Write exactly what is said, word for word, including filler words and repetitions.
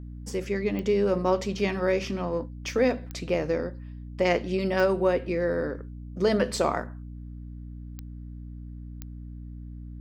If you're going to do a multi-generational trip together, that you know what your limits are.